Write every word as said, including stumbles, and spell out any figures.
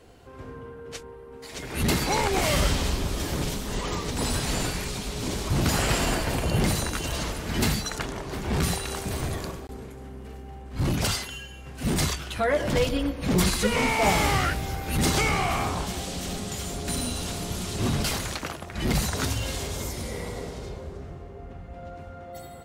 Turret plating will soon fall.